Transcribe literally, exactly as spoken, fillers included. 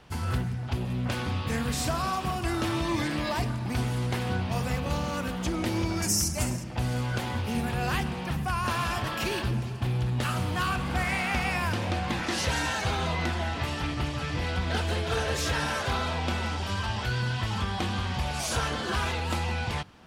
There is someone who is like me. All they want to do is stay. Even like to find a key. I'm not fair. Shadow. Nothing but a shadow. Sunlight.